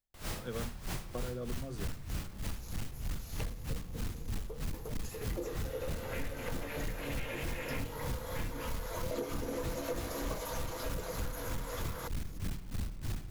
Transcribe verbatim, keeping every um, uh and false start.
Hayvan parayla alınmaz ya.